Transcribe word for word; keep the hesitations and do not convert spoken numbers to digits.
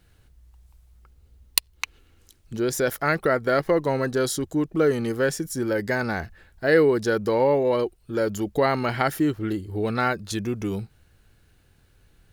Joseph Ankra de eƒe gɔmedze suku kple university le Ghana eye wòdze dɔwɔwɔ le dukɔa me hafi ʋli ho na dziɖuɖu.